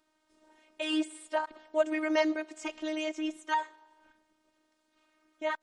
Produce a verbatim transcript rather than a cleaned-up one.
Easter, what do we remember particularly at Easter? Yeah.